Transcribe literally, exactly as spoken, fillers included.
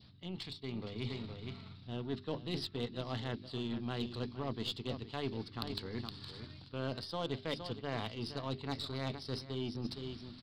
Interestingly, uh, we've got this bit that I had to make look rubbish to get the cable to come through, but a side effect of that is that I can actually access these and